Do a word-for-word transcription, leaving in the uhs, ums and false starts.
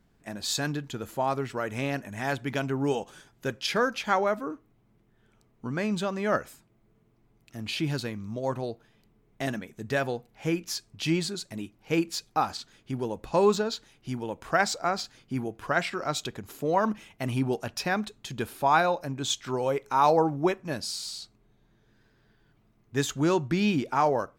and ascended to the Father's right hand and has begun to rule. The church, however, remains on the earth, and she has a mortal enemy. The devil hates Jesus, and he hates us. He will oppose us, he will oppress us, he will pressure us to conform, and he will attempt to defile and destroy our witness. This will be our